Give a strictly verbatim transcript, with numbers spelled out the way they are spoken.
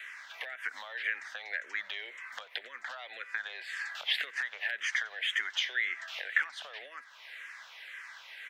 profit margin thing that we do, but the one problem with it is I'm still taking hedge trimmers to a tree, and the customer wants